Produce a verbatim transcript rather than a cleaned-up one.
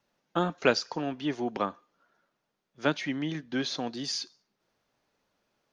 un place Colombier Vaubrun, vingt-huit mille deux cent dix